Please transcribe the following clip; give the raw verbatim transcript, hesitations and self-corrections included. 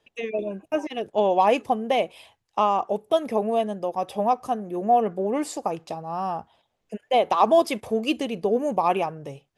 왜냐면은 사실은 어 와이퍼인데 아 어떤 경우에는 너가 정확한 용어를 모를 수가 있잖아. 근데 나머지 보기들이 너무 말이 안 돼.